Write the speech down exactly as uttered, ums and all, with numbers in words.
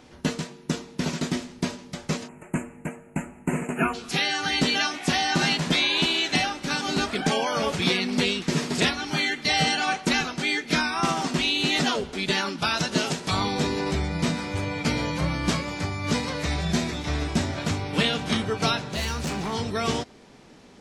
Don't tell Andy, don't tell Aunt Bee, they'll come looking for Opie and me. Tell them we're dead or tell them we're gone, me and Opie down by the duck pond. Well, Goober brought down some homegrown